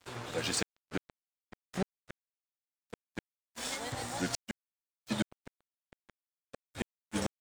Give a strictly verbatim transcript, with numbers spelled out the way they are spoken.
bah, j'essaie de... Le type de...